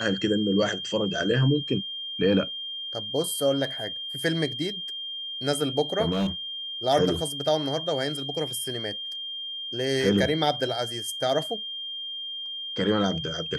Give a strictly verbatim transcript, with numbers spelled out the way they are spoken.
هل كده انه الواحد يتفرج عليها ممكن؟ ليه لا؟ طب بص اقول لك حاجه، في فيلم جديد نزل بكره، تمام. العرض حلو. الخاص بتاعه النهارده وهينزل بكره في السينمات، حلو. لكريم عبد العزيز، تعرفه؟ كريم عبد عبد